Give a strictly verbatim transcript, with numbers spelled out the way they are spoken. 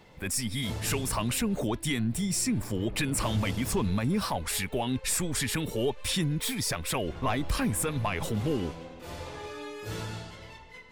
的记忆，收藏生活点滴幸福，珍藏每一寸美好时光，舒适生活，品质享受。来泰森买红木。